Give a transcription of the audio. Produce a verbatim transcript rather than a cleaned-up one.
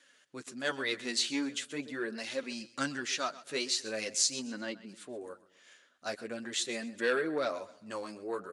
with the memory of his huge figure and the heavy undershot face that I had seen the night before, I could understand very well, knowing Wardrobe.